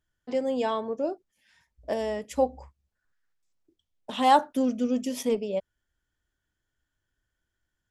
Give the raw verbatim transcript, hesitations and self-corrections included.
Antalya'nın yağmuru e, çok hayat durdurucu seviye.